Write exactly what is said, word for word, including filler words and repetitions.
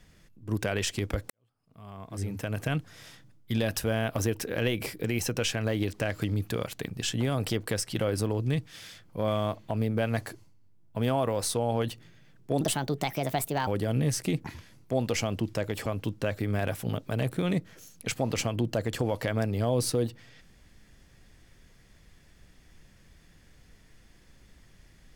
brutális képekkel az interneten, illetve azért elég részletesen leírták, hogy mi történt. És egy olyan kép kezd kirajzolódni, amiben ami arról szól, hogy pontosan tudták, hogy ez a fesztivál hogyan néz ki, pontosan tudták, hogy hogyan tudták, hogy merre fognak menekülni, és pontosan tudták, hogy hova kell menni ahhoz, hogy